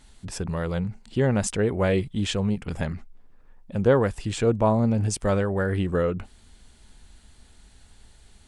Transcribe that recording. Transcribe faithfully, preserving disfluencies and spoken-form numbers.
said Merlin. "Here in a straight way ye shall meet with him." And therewith he showed Balin and his brother where he rode.